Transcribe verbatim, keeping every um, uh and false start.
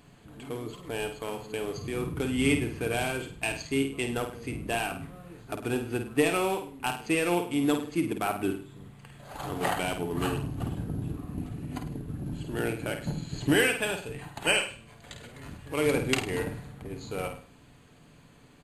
Hose clamps, all stainless steel. Collier de serrage, acier inoxydable. Abrazadero, acero inoxidable. I'm going to babble a minute. Smyrna, Texas. Smyrna, Tennessee. Now, what I got to do here is... Uh,